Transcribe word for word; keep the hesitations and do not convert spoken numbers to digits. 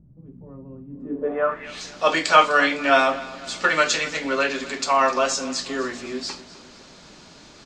For a little YouTube video, I'll be covering uh, pretty much anything related to guitar lessons, gear reviews.